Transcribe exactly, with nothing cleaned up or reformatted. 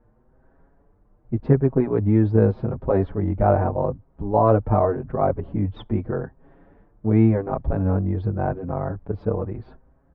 You typically would use this in a place where you got to have a lot of power to drive a huge speaker. We are not planning on using that in our facilities.